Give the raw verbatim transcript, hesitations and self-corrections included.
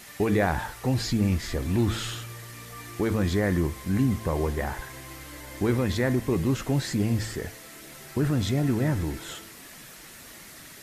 Olhar, consciência, luz. O Evangelho limpa o olhar. O Evangelho produz consciência. O Evangelho é luz.